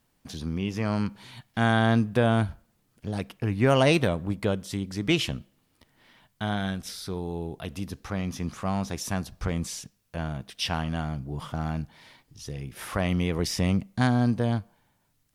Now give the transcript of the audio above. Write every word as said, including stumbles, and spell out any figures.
to the museum, and uh, like a year later, we got the exhibition. And so I did the prints in France. I sent the prints uh, to China, Wuhan. They frame everything, and uh,